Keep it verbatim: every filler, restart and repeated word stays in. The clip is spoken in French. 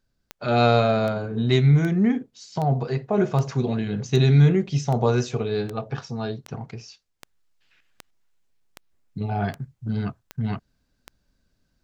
Euh, les menus sont, et pas le fast-food en lui-même, c'est les menus qui sont basés sur les- la personnalité en question. Ouais, ouais, ouais.